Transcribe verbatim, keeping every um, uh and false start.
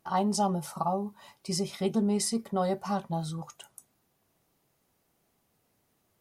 Einsame Frau, die sich regelmäßig neue Partner sucht.